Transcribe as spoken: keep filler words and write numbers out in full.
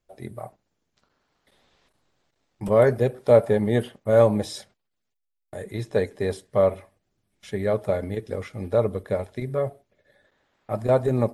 kārtībā. Vai deputātiem ir vēlmes izteikties par šī jautājuma iekļaušanu darba kārtībā? Atgādinu,